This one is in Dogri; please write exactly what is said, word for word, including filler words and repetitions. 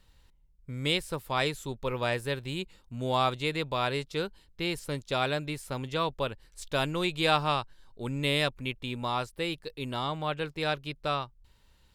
में सफाई सुपरवाइज़र दी मुआवजे दे बारे च ते संचालन दी समझा उप्पर सटन्न होई गेआ हा। उ'न्नै अपनी टीमा आस्तै इक इनाम माडल त्यार कीता।